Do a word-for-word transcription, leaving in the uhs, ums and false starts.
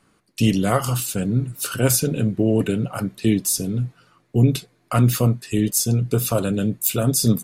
Die Larven fressen im Boden an Pilzen und an von Pilzen befallenen Pflanzenwurzeln.